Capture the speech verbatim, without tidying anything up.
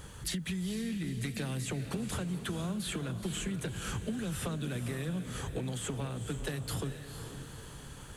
Multiplier les déclarations contradictoires sur la poursuite ou la fin de la guerre, on en saura peut-être